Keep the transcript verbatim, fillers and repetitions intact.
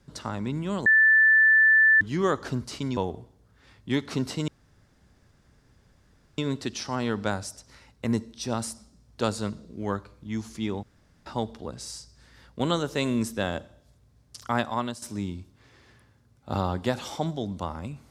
time in your life, you are continuing, you're continuing to try your best, and it just doesn't work. You feel helpless. One of the things that I honestly uh, get humbled by